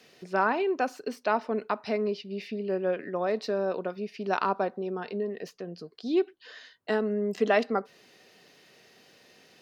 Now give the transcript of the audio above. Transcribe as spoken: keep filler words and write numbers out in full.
sein. Das ist davon abhängig, wie viele Leute oder wie viele ArbeitnehmerInnen es denn so gibt. Ähm, vielleicht mal